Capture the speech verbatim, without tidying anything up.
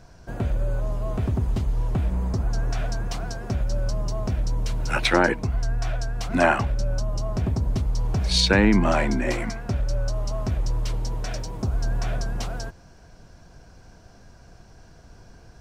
That's right. Now, say my name.